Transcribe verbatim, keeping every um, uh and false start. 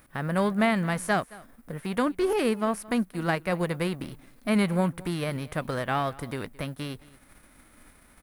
I'm an old man myself, but if you don't behave, I'll spank you like I would a baby, and it won't be any trouble at all to do it, thanky."